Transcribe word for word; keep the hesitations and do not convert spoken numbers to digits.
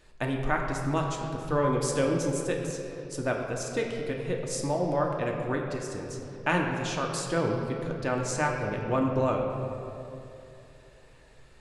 And he practiced much with the throwing of stones and sticks, so that with a stick he could hit a small mark at a great distance, and with a sharp stone he could cut down a sapling at one blow.